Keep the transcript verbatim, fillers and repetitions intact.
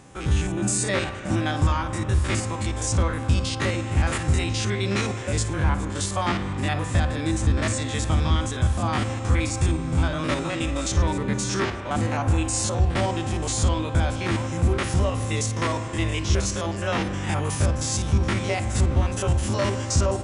You would say when I logged into Facebook at the start of each day, how's the day treating you? It's where I would respond. Now without them instant messages, my mind's in a fog. Praise due, I don't know anyone stronger, it's true. Why did I wait so long to do a song about you? You would've loved this, bro, and they just don't know how it felt to see you react to one dope flow. So